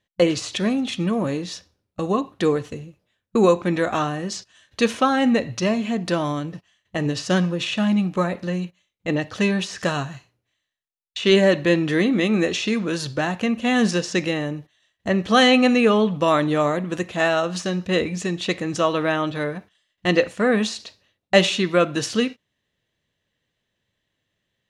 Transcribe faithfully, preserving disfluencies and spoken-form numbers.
A strange noise awoke Dorothy, who opened her eyes to find that day had dawned and the sun was shining brightly in a clear sky. She had been dreaming that she was back in Kansas again and playing in the old barnyard with the calves and pigs and chickens all around her, and at first, as she rubbed the sleep